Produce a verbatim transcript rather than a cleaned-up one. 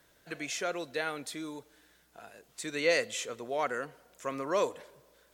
to be shuttled down to uh, to the edge of the water from the road.